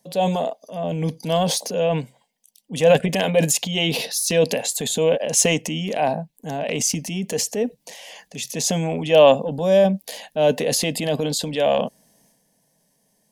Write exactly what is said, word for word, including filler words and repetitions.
tam nutnost udělat takový ten americký jejich S E O test, což jsou S A T a A C T testy. Takže ty jsem udělal oboje. Ty S A T nakonec jsem udělal